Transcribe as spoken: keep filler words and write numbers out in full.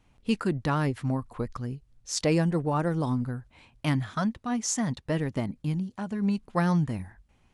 He could dive more quickly, stay underwater longer, and hunt by scent better than any other meat ground there.